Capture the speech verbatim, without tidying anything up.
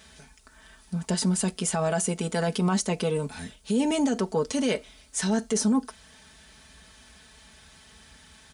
私もさっき触らせていただきましたけれども、はい、平面だとこう手で触ってその